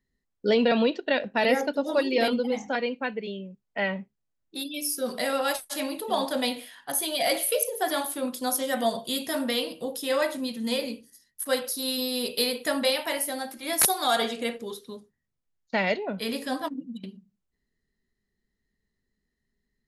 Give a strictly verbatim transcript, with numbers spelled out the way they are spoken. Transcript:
Lembra muito, pra- Ele parece que eu tô atua muito bem, folheando uma né? história em quadrinho. É. Isso, eu achei muito bom também. Assim, é difícil fazer um filme que não seja bom. E também o que eu admiro nele foi que ele também apareceu na trilha sonora de Crepúsculo. Sério? Ele canta muito bem.